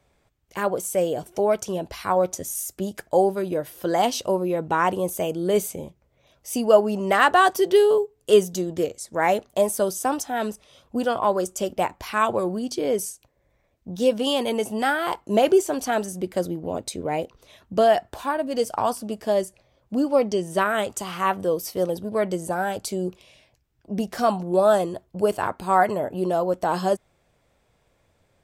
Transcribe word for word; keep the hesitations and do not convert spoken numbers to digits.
I would say, authority and power to speak over your flesh, over your body, and say, listen, see, what we not about to do is do this, right? And so sometimes we don't always take that power. We just give in, and it's not, maybe sometimes it's because we want to, right? But part of it is also because we were designed to have those feelings. We were designed to become one with our partner, you know, with our husband.